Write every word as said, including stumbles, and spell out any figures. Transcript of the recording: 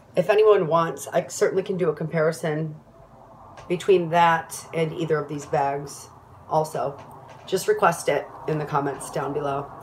If anyone wants, I certainly can do a comparison between that and either of these bags also. Just request it in the comments down below.